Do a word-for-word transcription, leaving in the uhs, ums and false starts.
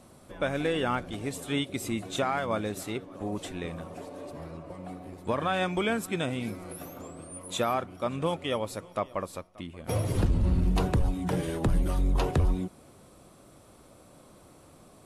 पहले यहाँ की हिस्ट्री किसी चाय वाले से पूछ लेना, वरना एम्बुलेंस की नहीं चार कंधों की आवश्यकता पड़ सकती है।